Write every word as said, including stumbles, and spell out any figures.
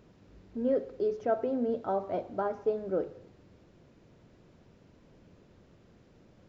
Newt is dropping me off at Bassein Road